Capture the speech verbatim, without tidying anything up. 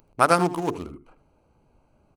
Madame Gordeloup.